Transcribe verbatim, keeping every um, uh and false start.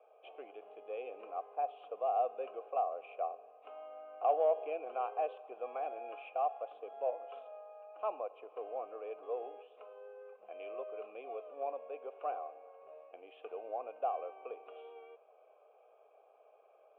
Street today and I pass by a big flower shop. I walk in and I ask the man in the shop, I say, boss, how much for one red rose? And he looked at me with one a bigger frown, and he said, oh, one a dollar, please.